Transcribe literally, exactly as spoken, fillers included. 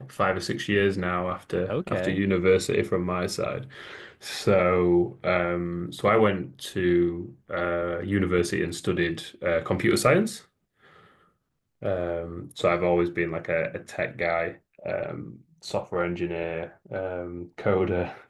five or six years now after after Okay. university from my side. So um, so I went to uh, university and studied uh, computer science. Um, so I've always been like a, a tech guy, um, software engineer, um, coder.